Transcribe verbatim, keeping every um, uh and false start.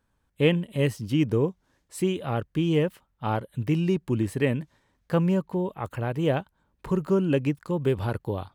N S G ᱫᱚ ᱥᱤ ᱟᱨ P F ᱟᱨ Delhi police ᱨᱮᱱ ᱠᱟᱹᱢᱤᱭᱟᱹ ᱠᱚ ᱟᱠᱷᱲᱟ ᱨᱮᱭᱟᱜ ᱯᱷᱩᱨᱜᱟᱹᱞ ᱞᱟᱹᱜᱤᱫ ᱠᱚ ᱵᱮᱵᱷᱟᱨ ᱠᱚᱣᱟ ᱾